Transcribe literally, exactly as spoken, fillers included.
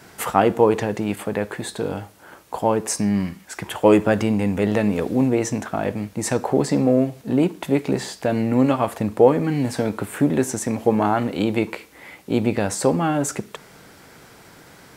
Freibeuter, die vor der Küste kreuzen. Es gibt Räuber, die in den Wäldern ihr Unwesen treiben. Dieser Cosimo lebt wirklich dann nur noch auf den Bäumen. So ein Gefühl, das ist im Roman ewig, ewiger Sommer. Es gibt